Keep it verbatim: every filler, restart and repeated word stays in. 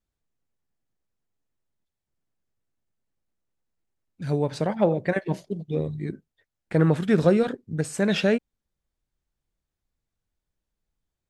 هو بصراحة هو كان المفروض كان المفروض يتغير، بس أنا شايف.